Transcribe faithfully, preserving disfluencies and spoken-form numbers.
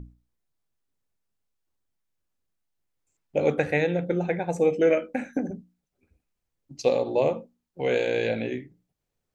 لا، وتخيلنا كل حاجة حصلت لنا. إن شاء الله. ويعني